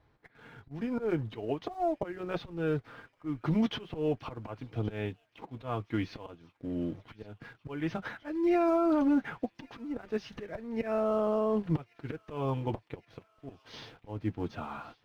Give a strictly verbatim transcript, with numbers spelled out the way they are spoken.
우리는 여자 관련해서는 그 근무초소 바로 맞은편에 고등학교 있어가지고 그냥 멀리서 안녕 하면 오빠 군인 아저씨들 안녕 막 그랬던 거밖에 없었고 어디 보자